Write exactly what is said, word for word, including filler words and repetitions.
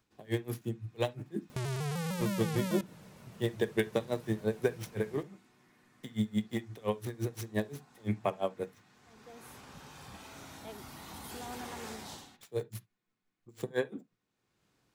Hay unos implantes con sonido que interpretan las señales del cerebro y, y traducen esas señales en palabras. Suel, suel